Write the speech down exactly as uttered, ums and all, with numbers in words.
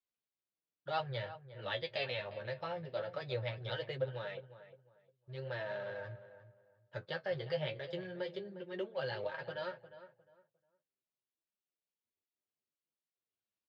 Đúng không nhỉ? Loại trái cây nào mà nó có như gọi là có nhiều hạt nhỏ li ti bên ngoài, nhưng mà thực chất á, những cái hạt đó chính mới chính mới đúng gọi là quả của nó.